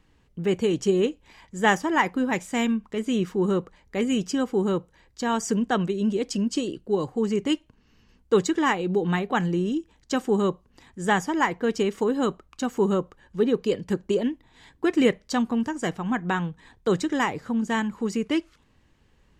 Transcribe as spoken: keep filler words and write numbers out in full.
Về thể chế, rà soát lại quy hoạch xem cái gì phù hợp, cái gì chưa phù hợp cho xứng tầm với ý nghĩa chính trị của khu di tích. Tổ chức lại bộ máy quản lý cho phù hợp, rà soát lại cơ chế phối hợp cho phù hợp với điều kiện thực tiễn, quyết liệt trong công tác giải phóng mặt bằng, tổ chức lại không gian khu di tích.